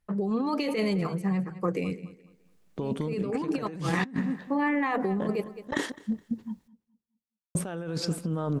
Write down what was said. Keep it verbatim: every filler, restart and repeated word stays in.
몸무게 재는 영상을 봤거든. 근데 그게 Doğduğun 너무 ülke 귀여운 거야. neresi? 코알라 몸무게 Konserler aşısından